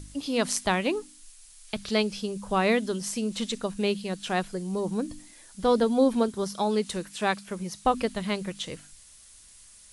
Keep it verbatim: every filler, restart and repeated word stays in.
Thinking of starting? At length he inquired, on seeing Chichikov making a trifling movement, though the movement was only to extract from his pocket a handkerchief.